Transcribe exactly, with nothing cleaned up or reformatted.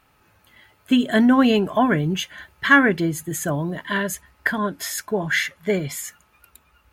The Annoying Orange parodies the song as Can't Squash This.